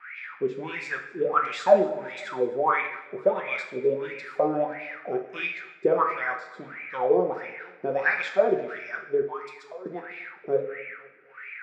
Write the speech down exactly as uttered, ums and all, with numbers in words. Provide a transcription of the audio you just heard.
which means that the Decided wants to avoid the filibuster. They need to find uh, eight Democrats to go along with it. Now, they have a strategy for that. They're going to target uh,